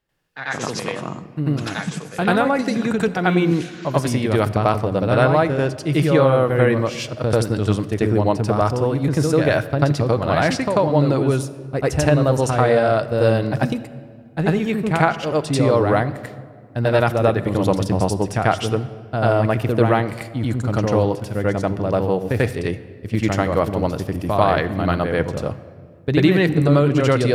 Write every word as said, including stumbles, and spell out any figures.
actual sphere. Mm. Actual sphere. And I like that you could, I mean, obviously you do have to battle them, but I like that if you're very much a person that doesn't particularly want to battle, you can still get plenty of Pokemon. I actually caught one that was like ten levels higher than, I think, I think you can catch up to your rank, and then after that it becomes almost impossible to catch them. Um, like if the rank you can control up to, for example, level fifty, if you try and go after one that's fifty-five, you might not be able to. But even if the majority